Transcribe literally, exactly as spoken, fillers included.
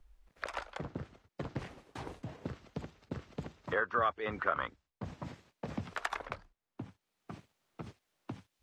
Airdrop incoming.